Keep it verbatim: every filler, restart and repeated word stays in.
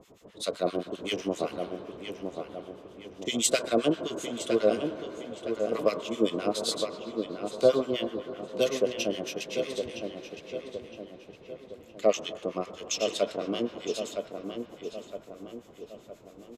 Sakramentów wierzchu, sakramentów wierzchu, sakramentów wierzchu. Pięć sakramentów, które wprowadziły nas w pełnię doświadczenia chrześcijaństwa. Każdy, kto ma te trzy sakramenty, jest sakramentem.